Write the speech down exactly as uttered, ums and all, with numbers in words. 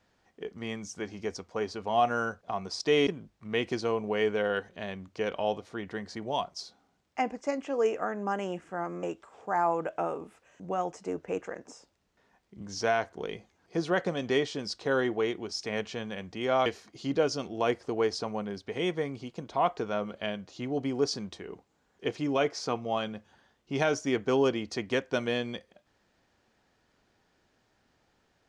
It means that he gets a place of honor on the stage, make his own way there, and get all the free drinks he wants. And potentially earn money from a crowd of well-to-do patrons. Exactly. His recommendations carry weight with Stanchion and Diok. If he doesn't like the way someone is behaving, he can talk to them and he will be listened to. If he likes someone, he has the ability to get them in.